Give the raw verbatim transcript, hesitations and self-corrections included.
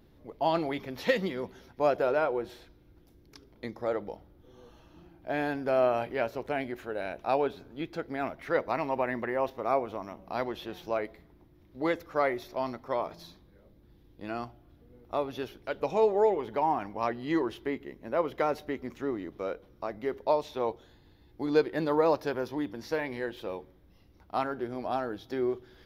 on we continue, but uh, that was incredible. And uh, yeah, so thank you for that. I was, you took me on a trip. I don't know about anybody else, but I was on a, I was just like with Christ on the cross, you know? I was just, the whole world was gone while you were speaking, and that was God speaking through you. But I give also, we live in the relative, as we've been saying here, so honor to whom honor is due.